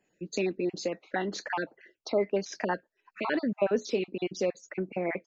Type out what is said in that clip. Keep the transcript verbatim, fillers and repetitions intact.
Championship, French Cup, Turkish Cup. How do those championships compare